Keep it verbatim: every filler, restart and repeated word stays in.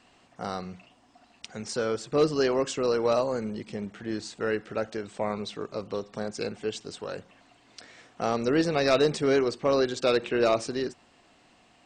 Um, and so supposedly it works really well, and you can produce very productive farms for, of both plants and fish this way. Um, the reason I got into it was partly just out of curiosity.